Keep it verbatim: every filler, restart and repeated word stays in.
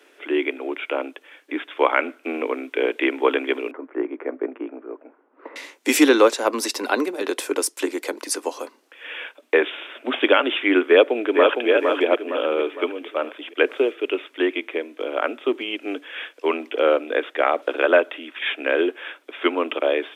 Pflegenotstand ist vorhanden und äh, dem wollen wir mit unserem Pflegecamp entgegenwirken. Wie viele Leute haben sich denn angemeldet für das Pflegecamp diese Woche? Es musste gar nicht viel Werbung gemacht Werbung werden. Wir hatten äh, fünfundzwanzig Plätze für das Pflegecamp äh, anzubieten und ähm, es gab relativ schnell fünfunddreißig